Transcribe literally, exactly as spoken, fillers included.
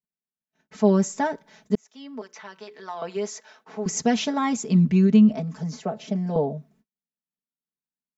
For a start, the scheme will target lawyers who specialize in building and construction law.